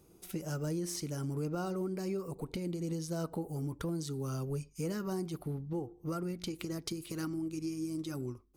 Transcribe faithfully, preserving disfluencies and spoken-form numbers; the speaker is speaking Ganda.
ffe abayisiraamu lwe balondayo okutendererezaako omutonzi waabwe era bangi ku bo balweteekerateekera mu ngeri ey'enjawulo.